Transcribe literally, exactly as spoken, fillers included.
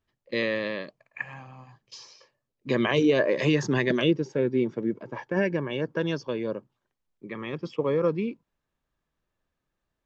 آه، آه، جمعية، هي اسمها جمعية الصيادين، فبيبقى تحتها جمعيات تانية صغيرة. الجمعيات الصغيرة دي